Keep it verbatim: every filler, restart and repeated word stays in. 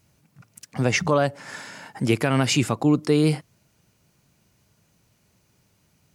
ve škole děkana naší fakulty